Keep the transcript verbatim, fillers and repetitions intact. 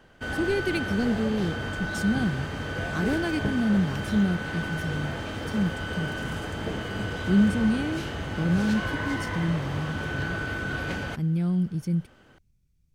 소개해드린 구간도 좋지만 아련하게 끝나는 마지막 부분이 참 좋더라고요. 온종일 너만 피고 지던 나야. 안녕 이젠